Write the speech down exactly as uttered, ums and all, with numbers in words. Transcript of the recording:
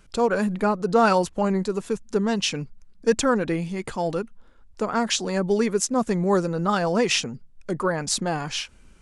Toda had got the dials pointing to the fifth dimension. Eternity, he called it, though actually I believe it's nothing more than annihilation, a grand smash.